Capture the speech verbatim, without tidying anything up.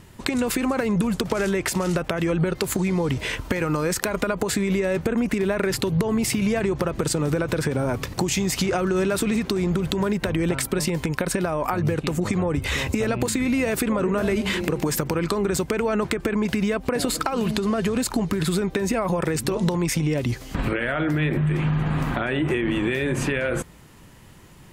que no firmará indulto para el exmandatario Alberto Fujimori, pero no descarta la posibilidad de permitir el arresto domiciliario para personas de la tercera edad. Kuczynski habló de la solicitud de indulto humanitario del expresidente encarcelado Alberto Fujimori y de la posibilidad de firmar una ley propuesta por el Congreso peruano que permitiría a presos adultos mayores cumplir su sentencia bajo arresto domiciliario. Realmente hay evidencias